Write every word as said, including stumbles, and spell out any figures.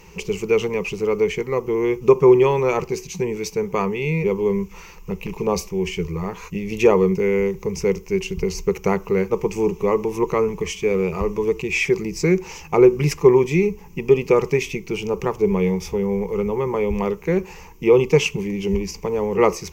czy też wydarzenia przez Radę Osiedla były dopełnione artystycznymi występami. Ja byłem na kilkunastu osiedlach i widziałem te koncerty, czy te spektakle na podwórku, albo w lokalnym kościele, albo w jakiejś świetlicy, ale blisko ludzi i byli to artyści, którzy naprawdę mają swoją renomę, mają markę i oni też mówili, że mieli wspaniałą relację z